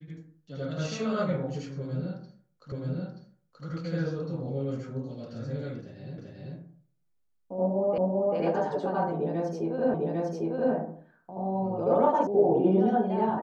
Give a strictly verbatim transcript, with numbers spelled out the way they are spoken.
약간 시원하게 먹고 싶으면은 그러면은 그렇게 해서 또 먹으면 좋을 것 같다는 생각이 드네. 네. 어, 내가 자주 가는 밀면집은 밀면집은 어, 여러 가지 뭐 밀면이나